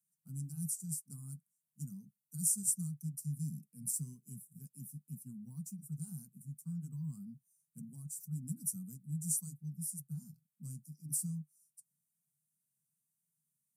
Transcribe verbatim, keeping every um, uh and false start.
I mean, that's just not, you know, that's just not good T V. And so if the, if if you're watching for that, if you turned it on and watched three minutes of it, you're just like, well, this is bad. Like, and so